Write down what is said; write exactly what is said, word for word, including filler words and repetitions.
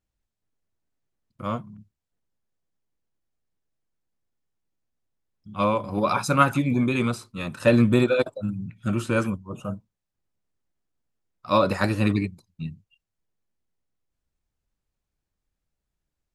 اه اه، هو احسن واحد فيهم ديمبلي مثلا، يعني تخيل ديمبلي ده كان ملوش لازمه في برشلونه. اه دي حاجه غريبه جدا يعني.